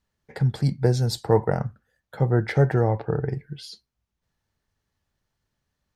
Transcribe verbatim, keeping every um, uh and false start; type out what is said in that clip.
The Complete Business Program covered charter operators.